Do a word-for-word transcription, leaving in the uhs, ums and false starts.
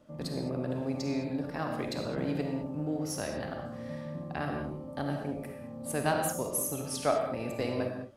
between women, and we do look out for each other, even more so now. Um, and I think, so that's what sort of struck me as being